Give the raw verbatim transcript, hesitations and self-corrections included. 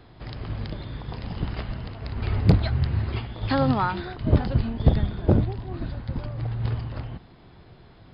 他说什么？他说停止跟。